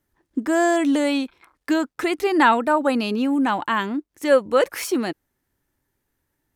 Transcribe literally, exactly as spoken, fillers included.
गोरलै, गोख्रै ट्रेनआव दावबायनायनि उनाव आं जोबोद खुसिमोन।